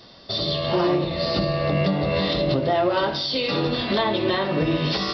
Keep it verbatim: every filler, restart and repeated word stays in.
Well, there are too many memories.